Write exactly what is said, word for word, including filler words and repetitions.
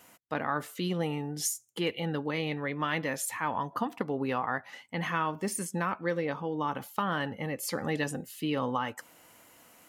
but our feelings get in the way and remind us how uncomfortable we are and how this is not really a whole lot of fun. And it certainly doesn't feel like